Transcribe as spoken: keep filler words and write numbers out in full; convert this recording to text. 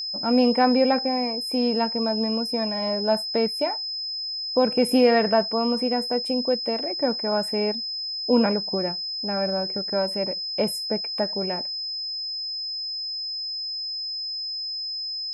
A mí, en cambio, la que sí, la que más me emociona es La Spezia, porque si de verdad podemos ir hasta Cinque Terre, creo que va a ser una locura. La verdad, creo que va a ser espectacular.